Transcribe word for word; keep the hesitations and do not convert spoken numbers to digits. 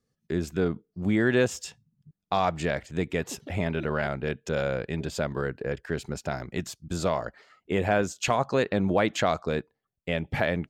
is the weirdest object that gets handed around at uh, in December at, at Christmas time. It's bizarre. It has chocolate and white chocolate and and